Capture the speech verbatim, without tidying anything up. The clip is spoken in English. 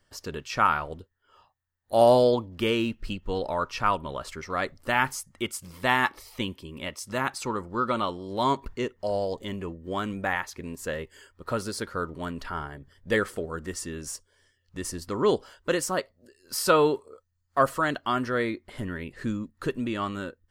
molested a child, all gay people are child molesters, right? That's it's that thinking. It's that sort of, we're going to lump it all into one basket and say, because this occurred one time, therefore this is this is the rule. But it's like, so our friend Andre Henry, who couldn't be on the